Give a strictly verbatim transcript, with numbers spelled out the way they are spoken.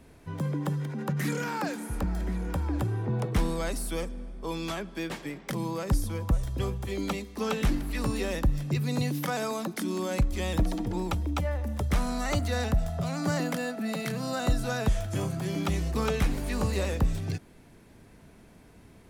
Oh, I swear, oh my baby, oh I swear, no be me calling you, yeah. Even if I want to, I can't. Oh, oh my jet, oh my baby, oh I swear, no be me calling you, yeah.